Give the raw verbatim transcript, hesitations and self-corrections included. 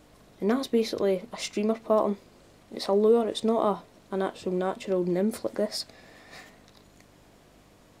And that's basically a streamer pattern. It's a lure, it's not a, an actual natural nymph like this.